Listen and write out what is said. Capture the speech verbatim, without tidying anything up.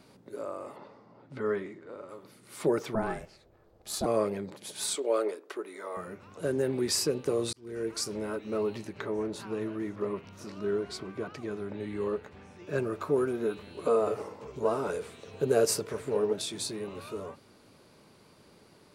uh, very uh, forthright song and swung it pretty hard. And then we sent those lyrics and that melody to the Cohens. They rewrote the lyrics. We got together in New York and recorded it uh, live. And that's the performance you see in the film.